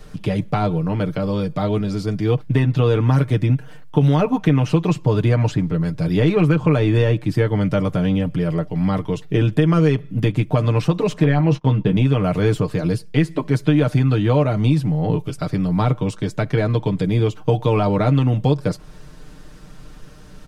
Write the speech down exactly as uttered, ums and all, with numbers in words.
y que hay pago, ¿no? Mercado de pago en ese sentido dentro del marketing, como algo que nosotros podríamos implementar. Y ahí os dejo la idea y quisiera comentarla también y ampliarla con Marcos. El tema de, de que cuando nosotros creamos contenido en las redes sociales, esto que estoy haciendo yo ahora mismo, o que está haciendo Marcos, que está creando contenidos o colaborando en un podcast,